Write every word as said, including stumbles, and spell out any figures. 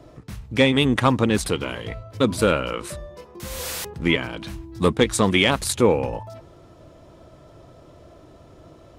Gaming companies today. Observe. The ad. The pics on the App Store.